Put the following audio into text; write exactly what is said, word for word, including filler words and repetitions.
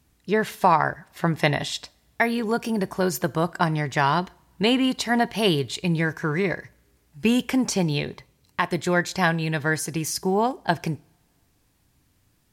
You're far from finished. Are you looking to close the book on your job? Maybe turn a page in your career? Be continued at the Georgetown University School of Con-